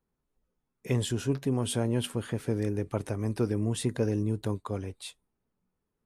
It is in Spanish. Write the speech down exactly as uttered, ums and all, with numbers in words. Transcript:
En sus últimos años fue jefe del departamento de música del Newton College.